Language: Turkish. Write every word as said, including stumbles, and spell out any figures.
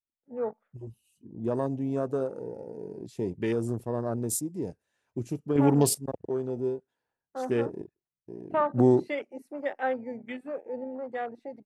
Yok. Bu Yalan Dünya'da e, şey Beyaz'ın falan annesiydi ya. Uçurtmayı Ha. vurmasından oynadı. İşte Aha. e, Tamam, bu şey ismi gel- ay, gö- gözü önüme geldi şeydi.